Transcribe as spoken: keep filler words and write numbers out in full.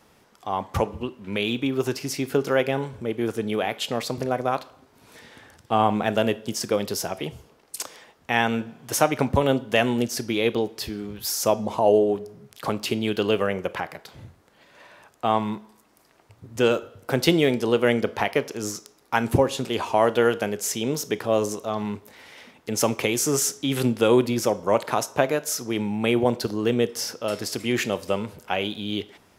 Um, probably, maybe with a T C filter again, maybe with a new action or something like that. Um, and then it needs to go into Savi. And the Savi component then needs to be able to somehow continue delivering the packet. Um, the continuing delivering the packet is unfortunately harder than it seems, because um, in some cases, even though these are broadcast packets, we may want to limit uh, distribution of them, that is